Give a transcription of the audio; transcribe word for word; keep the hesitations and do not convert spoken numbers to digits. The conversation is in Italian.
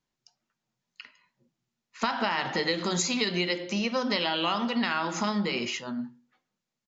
Fa parte del consiglio direttivo della Long Now Foundation.